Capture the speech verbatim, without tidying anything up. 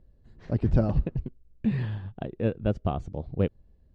I could tell. I, uh, that's possible. Wait.